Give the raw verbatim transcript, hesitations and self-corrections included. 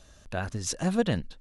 That is evident.